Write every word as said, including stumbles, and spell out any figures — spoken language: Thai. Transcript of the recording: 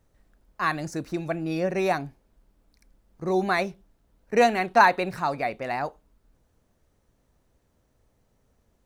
อ่านหนังสือพิมพ์วันนี้เรื่องรู้ไหมเรื่องนั้นกลายเป็นข่าวใหญ่ไปแล้ว